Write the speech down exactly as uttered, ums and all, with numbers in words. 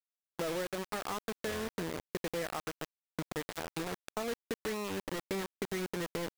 lower than our officers, and typically our officers have, you know, college degrees and advanced degrees and advanced